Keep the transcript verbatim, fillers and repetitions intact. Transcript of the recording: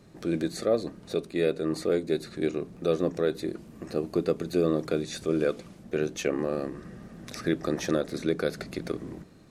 прибить сразу. Все-таки я это на своих детях вижу. Должно пройти какое-то определенное количество лет, прежде чем скрипка начинает извлекать какие-то